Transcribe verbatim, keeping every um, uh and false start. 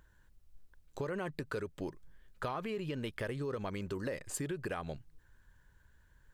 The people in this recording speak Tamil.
கொரநாட்டு கருப்பூர் காவேரி அன்னை கரையோரம் அமைந்துள்ள சிறு கிராமம்.